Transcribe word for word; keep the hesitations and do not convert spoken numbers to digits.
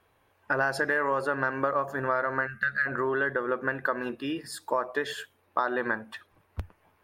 Alasdair was a member of Environment and Rural Development Committee, Scottish Parliament.